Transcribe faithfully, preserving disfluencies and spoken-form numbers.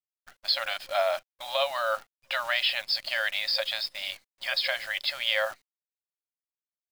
sort of uh, lower duration securities, such as the U S Treasury two-year,